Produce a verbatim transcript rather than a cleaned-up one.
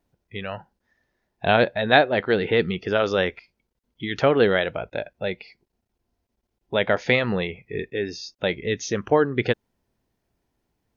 you know? And, I, and that like really hit me because I was like, you're totally right about that. Like, like our family is like, it's important because